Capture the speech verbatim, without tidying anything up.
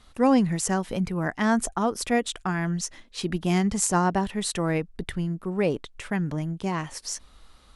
Throwing herself into her aunt's outstretched arms, she began to sob out her story between great trembling gasps.